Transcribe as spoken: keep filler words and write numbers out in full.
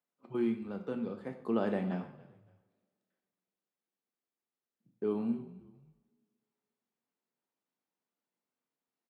Huyền là tên gọi khác của loại đàn nào? Đúng.